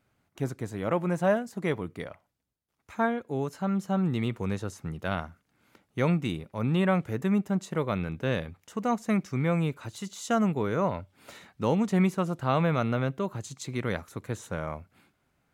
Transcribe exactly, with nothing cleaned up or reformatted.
계속해서 여러분의 사연 소개해볼게요. 팔오삼삼님이 보내셨습니다. 영디, 언니랑 배드민턴 치러 갔는데 초등학생 두 명이 같이 치자는 거예요. 너무 재밌어서 다음에 만나면 또 같이 치기로 약속했어요.